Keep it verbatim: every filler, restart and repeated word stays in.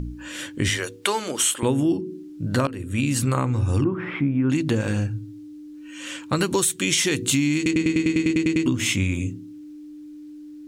že tomu slovu dali význam hluší lidé, anebo spíše ti hluší.